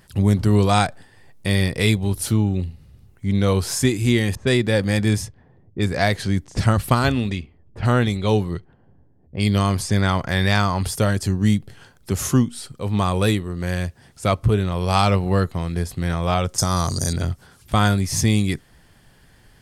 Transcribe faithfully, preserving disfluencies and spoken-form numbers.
went through a lot, and able to, you know, sit here and say that, man, this is actually tur- finally turning over. And, you know what I'm saying? Now, and now I'm starting to reap the fruits of my labor, man. Because I put in a lot of work on this, man, a lot of time, and uh, finally seeing it